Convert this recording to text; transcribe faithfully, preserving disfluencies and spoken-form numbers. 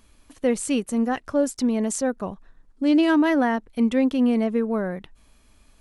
off their seats and got close to me in a circle, leaning on my lap and drinking in every word.